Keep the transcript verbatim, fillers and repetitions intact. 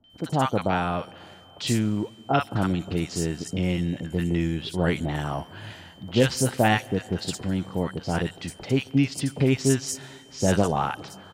to talk about two upcoming cases in the news right now. Just the fact that the Supreme Court decided to take these two cases says a lot.